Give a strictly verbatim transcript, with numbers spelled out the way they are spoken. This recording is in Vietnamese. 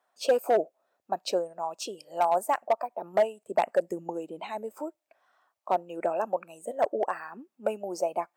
che phủ, mặt trời nó chỉ ló dạng qua các đám mây thì bạn cần từ mười đến hai mươi phút. Còn nếu đó là một ngày rất là u ám, mây mù dày đặc